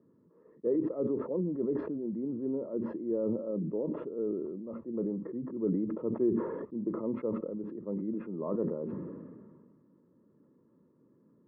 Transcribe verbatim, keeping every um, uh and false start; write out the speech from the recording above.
Er ist also Fronten gewechselt in dem Sinne, als er äh, dort, äh, nachdem er den Krieg überlebt hatte, in Bekanntschaft eines evangelischen Lagergeistes